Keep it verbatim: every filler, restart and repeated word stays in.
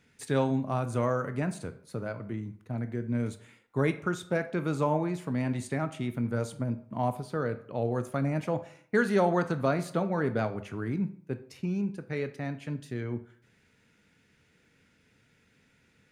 Still, odds are against it. So that would be kind of good news. Great perspective as always from Andy Stout, Chief Investment Officer at Allworth Financial. Here's the Allworth advice. Don't worry about what you read. The team to pay attention to